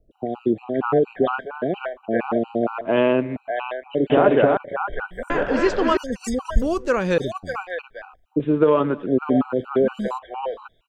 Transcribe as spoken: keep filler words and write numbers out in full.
And Gotcha. Is this the one that I heard? This is the one that's